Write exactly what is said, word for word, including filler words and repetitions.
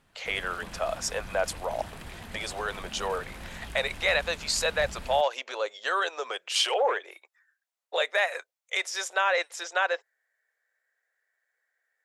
catering to us, and that's wrong because we're in the majority. And again, I think if you said that to Paul, he'd be like, "You're in the majority," like that. It's just not. It's just not a.